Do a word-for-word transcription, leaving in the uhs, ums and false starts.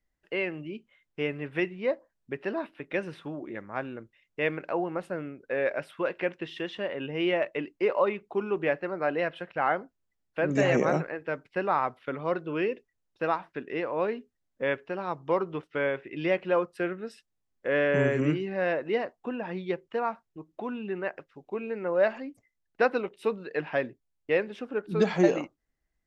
اي ام دي هي انفيديا بتلعب في كذا سوق يا معلم. يعني من اول مثلا آه، اسواق كارت الشاشه اللي هي الاي اي كله بيعتمد عليها بشكل عام. فانت دي يا معلم حقيقة. انت بتلعب في الهاردوير، بتلعب في الاي اي، بتلعب برضو في في- ليها كلاود سيرفيس، مهم. ليها ليها كل، هي بتلعب في كل نا- في كل النواحي بتاعت الاقتصاد الحالي. يعني انت شوف الاقتصاد دي الحالي، حقيقة.